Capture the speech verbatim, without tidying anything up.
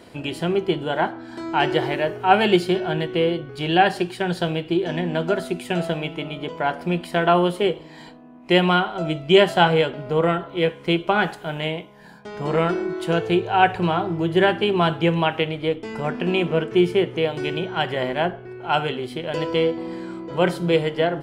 પસંદગી સમિતિ દ્વારા આ જાહેરાત આવેલી છે અને તે જિલ્લા શિક્ષણ સમિતિ અને નગર શિક્ષણ સમિતિની જે પ્રાથમિક શાળાઓ છે તેમાં વિદ્યા સહાયક ધોરણ એકથી પાંચ અને ધોરણ છથી આઠમાં ગુજરાતી માધ્યમ માટેની જે ઘટની ભરતી છે તે અંગેની આ જાહેરાત આવેલી છે અને તે વર્ષ બે હજાર